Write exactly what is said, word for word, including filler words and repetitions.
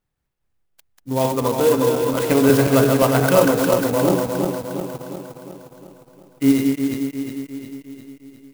No alto da montanha, no, acho que é no deserto da, do Atacama, do maluco. E,